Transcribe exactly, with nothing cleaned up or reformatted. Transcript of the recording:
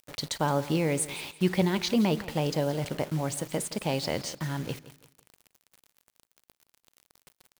to twelve years, you can actually make Play-Doh a little bit more sophisticated. Um, if